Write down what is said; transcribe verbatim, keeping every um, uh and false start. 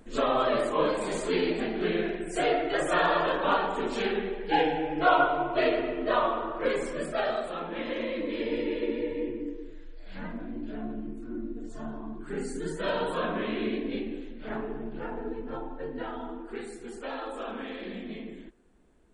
Joyous voices sweet and clear, sing the sound of one to cheer. Ding dong, ding dong, Christmas bells are ringing. Caroling, caroling through the town, Christmas bells are ringing. Caroling, caroling up and down, Christmas bells are ringing.